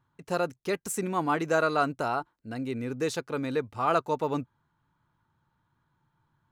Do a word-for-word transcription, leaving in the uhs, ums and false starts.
ಈ ಥರದ್ ಕೆಟ್ಟ್ ಸಿನ್ಮಾ ಮಾಡಿದಾರಲ ಅಂತ ನಂಗೆ ನಿರ್ದೇಶಕ್ರ ಮೇಲೆ ಭಾಳ ಕೋಪ ಬಂತು.